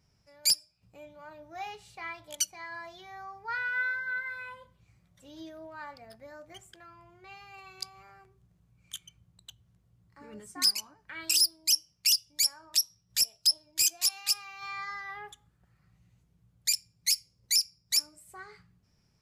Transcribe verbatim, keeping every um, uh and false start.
And I wish I can tell you why. Do you want to build a snowman? You want to see more? I know you're in there. Elsa?